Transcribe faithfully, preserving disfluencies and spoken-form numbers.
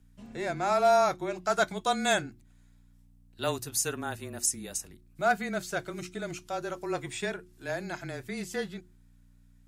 هي مالك وين قدك مطنن؟ لو تبصر ما في نفسي يا سليم. ما في نفسك، المشكلة مش قادر أقول لك بشر لأن احنا في سجن.